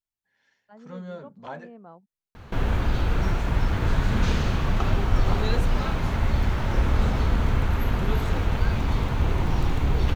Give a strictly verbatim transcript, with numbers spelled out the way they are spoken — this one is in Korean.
만약에 그러면 유럽 만약 중에 막